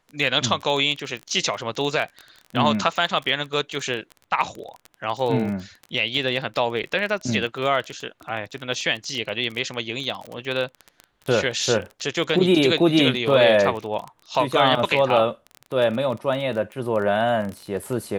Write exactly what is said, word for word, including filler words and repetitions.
也能唱高音，就是技巧什么都在。然后他翻唱别人的歌就是大火，然后演绎的也很到位。但是他自己的歌啊，就是哎，就在那炫技，感觉也没什么营养。我觉得确实，这就跟你这个这个理由也差不多。好歌人不给他。对，没有专业的制作人写词写